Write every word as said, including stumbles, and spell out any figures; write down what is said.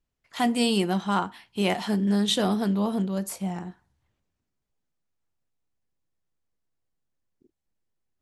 看电影的话也很能省很多很多钱。